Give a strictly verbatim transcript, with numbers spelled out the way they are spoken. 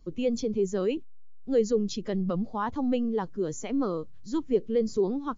đầu tiên trên thế giới. Người dùng chỉ cần bấm khóa thông minh là cửa sẽ mở, giúp việc lên xuống hoặc